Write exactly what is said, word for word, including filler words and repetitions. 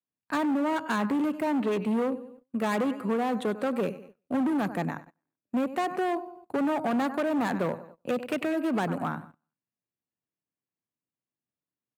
ᱟᱨ ᱱᱚᱣᱟ ᱟᱹᱰᱤ ᱞᱮᱠᱟᱱ ᱨᱮᱰᱤᱭᱳ, ᱜᱟᱹᱰᱤ ᱜᱷᱚᱲᱟ ᱡᱚᱛᱚ ᱜᱮ ᱩᱰᱩᱝ ᱟᱠᱟᱱᱟ᱾ ᱱᱮᱛᱟᱨ ᱫᱚ ᱠᱳᱱᱳ ᱚᱱᱟ ᱠᱚᱨᱮᱱᱟᱜ ᱫᱚ ᱮᱴᱠᱮᱴᱚᱬᱮ ᱜᱮ ᱵᱟᱹᱱᱩᱜᱼᱟ᱾